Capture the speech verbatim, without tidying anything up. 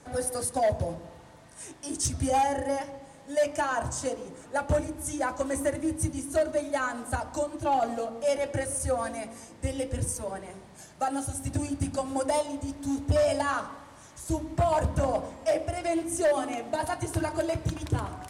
A questo scopo i C P R, le carceri, la polizia come servizi di sorveglianza, controllo e repressione delle persone vanno sostituiti con modelli di tutela, supporto e prevenzione basati sulla collettività.